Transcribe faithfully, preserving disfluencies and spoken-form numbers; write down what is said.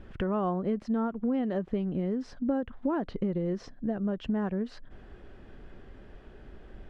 After all, it's not when a thing is, but what it is, that much matters.